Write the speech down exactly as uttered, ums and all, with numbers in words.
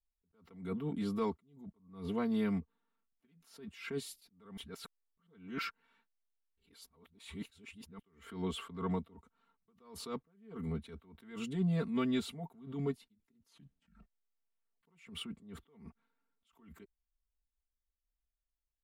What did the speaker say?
В пятом году издал книгу под названием «тридцать шесть драматургов». Лишь философ и драматург пытался опровергнуть это утверждение, но не смог выдумать и тридцать. Впрочем, суть не в том, сколько